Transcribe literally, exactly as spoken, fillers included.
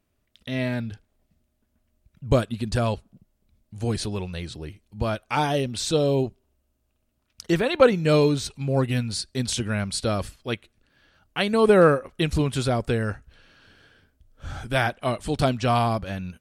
And, but you can tell, voice a little nasally. But I am so, if anybody knows Morgan's Instagram stuff, like, I know there are influencers out there that are full-time job and